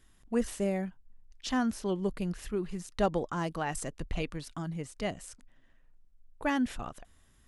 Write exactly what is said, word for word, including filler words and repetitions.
with their Chancellor looking through his double eyeglass at the papers on his desk, grandfather.